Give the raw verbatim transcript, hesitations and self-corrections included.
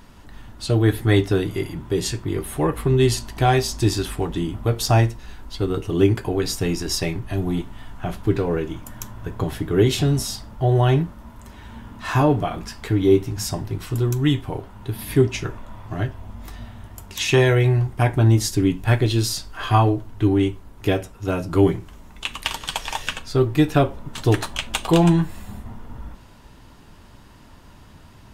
So we've made a, a, basically a fork from these guys. This is for the website, so that the link always stays the same, and we have put already the configurations online. How about creating something for the repo, the future, right? Sharing, Pacman needs to read packages. How do we get that going? So github dot com